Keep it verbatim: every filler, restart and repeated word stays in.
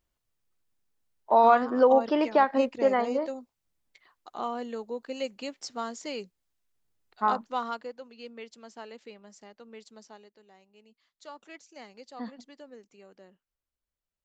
और हाँ, लोगों और के लिए क्या, क्या खरीद ठीक के रहेगा ये लाएंगे? तो। आ, लोगों के लिए गिफ्ट्स वहां से। अब हाँ। वहां के तो ये मिर्च मसाले फेमस है, तो मिर्च मसाले तो लाएंगे नहीं। चॉकलेट्स ले आएंगे, चॉकलेट्स भी तो मिलती है उधर।